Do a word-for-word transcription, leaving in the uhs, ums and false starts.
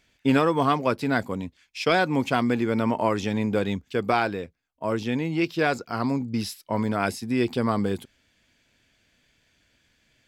اینا رو با هم قاطی نکنین. شاید مکملی به نام آرژینین داریم که بله آرژینین یکی از همون بیست آمینو اسیدیه که من بهتون